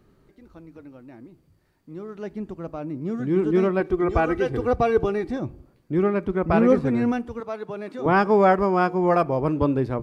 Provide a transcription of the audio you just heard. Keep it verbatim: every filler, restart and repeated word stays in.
किन खण्डीकरण गर्ने हामी न्युरोनलाई किन टुक्रा पार्ने न्युरोनलाई टुक्रा पारेर टुक्रा पारेर बनेको थियो न्युरोनलाई टुक्रा पारेर निर्माण टुक्रा पारेर बनेको थियो उहाँको वार्डमा उहाँको वडा भवन बन्दैछ